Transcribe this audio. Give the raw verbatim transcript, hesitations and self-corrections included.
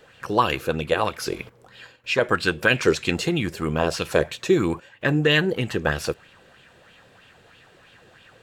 life in the galaxy. Shepard's adventures continue through Mass Effect two and then into Mass Effect